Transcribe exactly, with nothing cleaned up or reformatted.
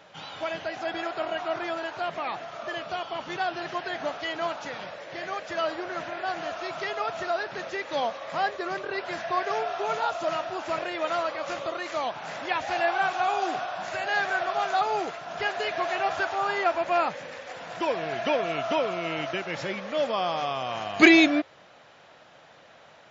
cuarenta y seis minutos recorrido de la etapa, de la etapa final del cotejo. ¡Qué noche! ¡Qué noche la de Junior Fernández! ¡Y qué noche la de este chico! Ángelo Enríquez con un golazo la puso arriba, nada que hacer Torrico. Y a celebrar la U, celebren nomás la U. ¿Quién dijo que no se podía, papá? Gol, gol, gol de B C Innova. Prim